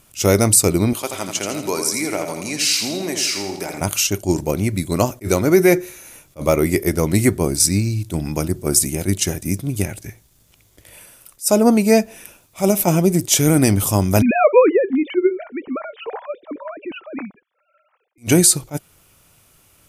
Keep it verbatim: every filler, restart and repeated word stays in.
شاید هم سالومه میخواد همچنان بازی روانی شومش رو در نقش قربانی بیگناه ادامه بده و برای ادامه بازی دنبال بازیگر جدید میگرده. سالومه میگه حالا فهمیدید چرا نمیخوام و نباید میشه بفهمی که من از شما خواستم کمکش کنید. اینجای صحبت